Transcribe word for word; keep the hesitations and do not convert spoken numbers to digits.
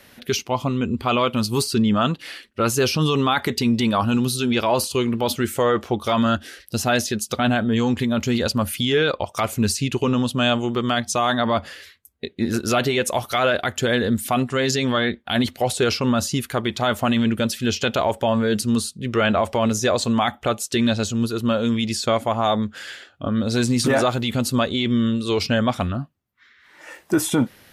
gesprochen mit ein paar Leuten und es wusste niemand. Das ist ja schon so ein Marketing-Ding auch, ne? Du musst es irgendwie rausdrücken, du brauchst Referral-Programme. Das heißt, jetzt dreieinhalb Millionen klingt natürlich erstmal viel, auch gerade für eine Seed-Runde muss man ja wohl bemerkt sagen, aber seid ihr jetzt auch gerade aktuell im Fundraising, weil eigentlich brauchst du ja schon massiv Kapital, vor allem wenn du ganz viele Städte aufbauen willst, du musst die Brand aufbauen, das ist ja auch so ein Marktplatzding, das heißt, du musst erstmal irgendwie die Surfer haben. Das ist nicht so eine ja. Sache, die kannst du mal eben so schnell machen, ne? Das stimmt.